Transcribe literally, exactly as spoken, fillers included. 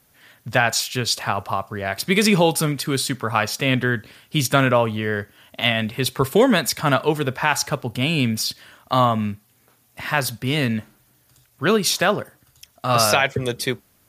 that's just how Pop reacts, because he holds him to a super high standard. He's done it all year, and his performance kind of over the past couple games um, has been really stellar. Uh, Aside from the two